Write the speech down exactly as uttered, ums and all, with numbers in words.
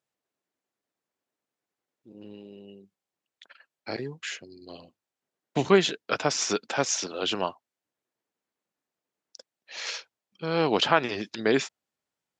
嗯，还有什么？不会是呃，他死他死了是吗？呃，我差点没死。